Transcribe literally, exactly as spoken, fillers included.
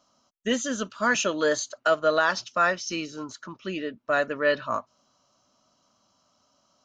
This is a partial list of the last five seasons completed by the Red Hawks.